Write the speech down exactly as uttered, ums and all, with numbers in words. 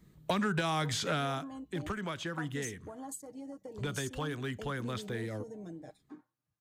underdogs uh, in pretty much every game that they play in league play unless they are